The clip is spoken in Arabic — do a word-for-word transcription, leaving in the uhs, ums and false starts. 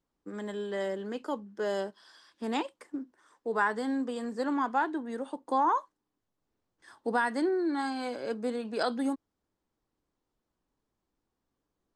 من ال الميك اب هناك، وبعدين بينزلوا مع بعض وبيروحوا القاعة، وبعدين بي بيقضّوا يوم